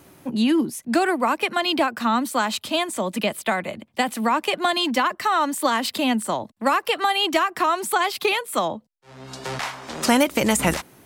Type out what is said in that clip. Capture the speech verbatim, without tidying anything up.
use. Go to rocketmoney.com slash cancel to get started. That's rocketmoney.com slash cancel. rocketmoney.com slash cancel. Planet Fitness has